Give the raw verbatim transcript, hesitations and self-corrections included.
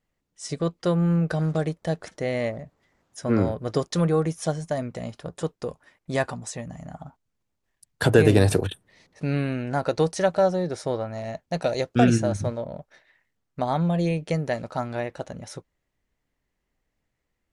仕事も頑張りたくて、その、うん。まあ、どっちも両立させたいみたいな人はちょっと嫌かもしれないな。っ家庭ていうの、的な人かもしうん、なんかどちらかというとそうだね。なんかやっれない。うぱりさ、そん。の、まああんまり現代の考え方にはそ